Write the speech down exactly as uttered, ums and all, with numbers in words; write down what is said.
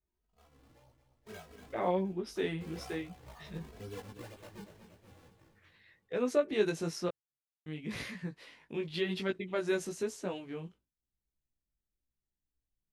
Legal, gostei, gostei. Eu não sabia dessa sua amiga. Um dia a gente vai ter que fazer essa sessão, viu?